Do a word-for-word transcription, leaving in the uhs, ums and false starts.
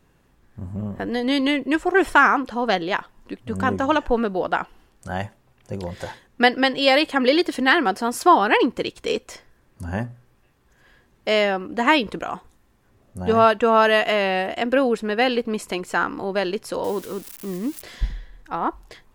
Mm-hmm. Nu, nu, nu får du fan ta och välja. Du, du kan mm. inte hålla på med båda. Nej, det går inte. Men, men Erik, han blir lite förnärmad så han svarar inte riktigt. Nej. Eh, det här är inte bra. Nej. Du har, du har eh, en bror som är väldigt misstänksam och väldigt så. Och, och, mm. Ja.